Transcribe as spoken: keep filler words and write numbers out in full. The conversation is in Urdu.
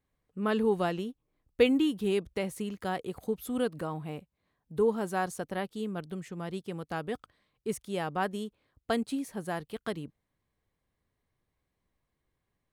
ملہووالی پنڈی گھیب تحصیل کا ایک خوبصورت گاؤں ہے دو ہزار سترہ کی مردم شماری کے مطابق اس کی آبادی پنچیس ہزار کے قریب۔